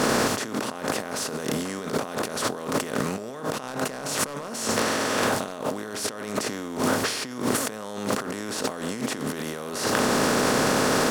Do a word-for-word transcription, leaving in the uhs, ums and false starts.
to podcasts so that you in the podcast world get more podcasts from us. Uh, we are starting to shoot, film, produce our YouTube videos